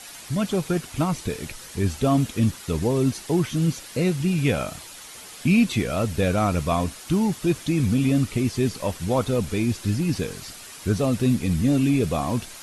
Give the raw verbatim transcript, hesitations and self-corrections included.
Much of it plastic is dumped into the world's oceans every year. Each year, there are about two hundred fifty million cases of water-based diseases, resulting in nearly about